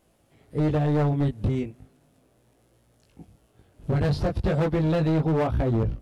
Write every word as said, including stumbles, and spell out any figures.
إلى يوم الدين، ونستفتح بالذي هو خير.